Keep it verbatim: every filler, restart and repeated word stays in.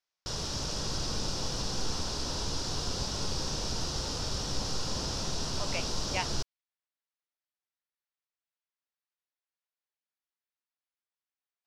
Ok, ya.